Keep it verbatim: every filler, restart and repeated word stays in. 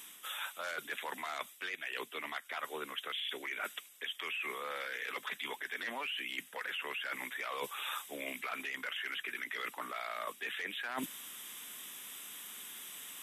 uh, de forma plena y autónoma a cargo de nuestra seguridad. Esto es uh, el objetivo que tenemos y por eso se ha anunciado un plan de inversiones que tienen que ver con la defensa